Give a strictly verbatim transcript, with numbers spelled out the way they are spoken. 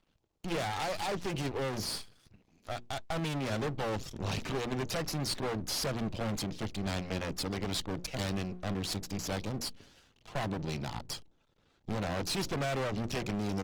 Yeah, I, I think it was. I, I mean, yeah, they're both likely. I mean, the Texans scored seven points in fifty-nine minutes. Are they going to score ten in under sixty seconds? Probably not. You know, it's just a matter of you take a knee in the